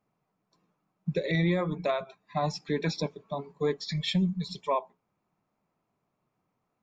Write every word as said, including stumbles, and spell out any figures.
The area with that has greatest effect on coextinction is the tropic.